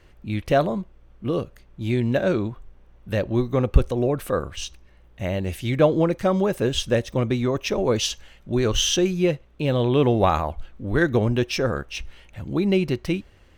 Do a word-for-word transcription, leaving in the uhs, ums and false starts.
You tell them, look, you know that we're going to put the Lord first. And if you don't want to come with us, that's going to be your choice. We'll see you in a little while. We're going to church. And we need to teach